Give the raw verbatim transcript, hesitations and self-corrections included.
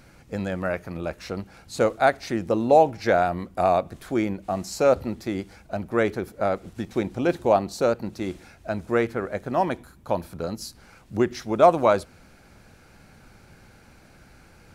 in the American election. So actually the logjam uh, between uncertainty and greater, uh, between political uncertainty and greater economic confidence, which would otherwise